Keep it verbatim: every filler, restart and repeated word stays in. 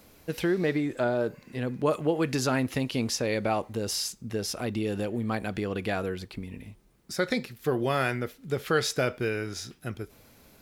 through maybe uh you know what what would design thinking say about this this idea that we might not be able to gather as a community? So I think for one, the the first step is empathy.